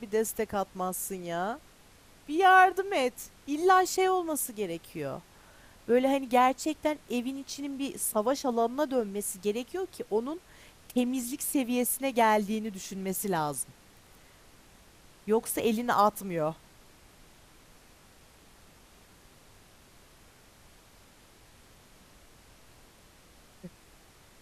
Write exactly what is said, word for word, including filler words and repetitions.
bir destek atmazsın ya? Bir yardım et. İlla şey olması gerekiyor. Böyle hani gerçekten evin içinin bir savaş alanına dönmesi gerekiyor ki onun temizlik seviyesine geldiğini düşünmesi lazım. Yoksa elini atmıyor.